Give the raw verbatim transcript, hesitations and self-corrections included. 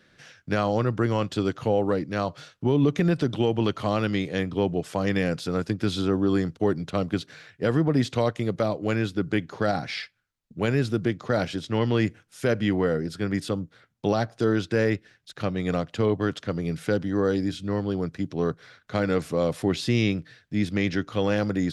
Now, I want to bring on to the call right now. We're looking at the global economy and global finance, and I think this is a really important time because everybody's talking about when is the big crash. When is the big crash? It's normally February. It's going to be some Black Thursday. It's coming in October. It's coming in February. These are normally when people are kind of uh, foreseeing these major calamities.